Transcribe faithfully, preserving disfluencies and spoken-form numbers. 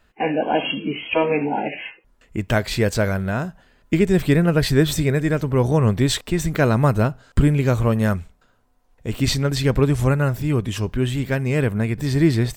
and that I should be strong in life. Η Τάξια Τσαγανά είχε την ευκαιρία να ταξιδέψει στη γενέτειρα των προγόνων της και στην Καλαμάτα πριν λίγα χρόνια. Εκεί συνάντησε για πρώτη φορά έναν θείο της, ο οποίος είχε κάνει έρευνα για τις ρίζες